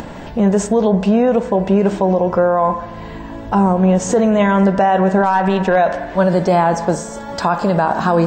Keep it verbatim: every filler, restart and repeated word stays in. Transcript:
You know, this little beautiful, beautiful little girl, um, you know, sitting there on the bed with her I V drip. One of the dads was talking about how he